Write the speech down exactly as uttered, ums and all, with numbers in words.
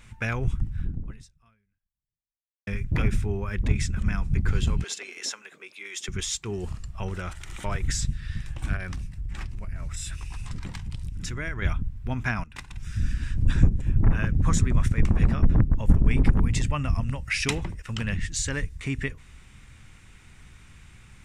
bell on its own, uh, go for a decent amount, because obviously it's something that can be used to restore older bikes. Um, what else? Terraria, one pound. uh, possibly my favourite pickup of the week, which is one that I'm not sure if I'm going to sell it, keep it,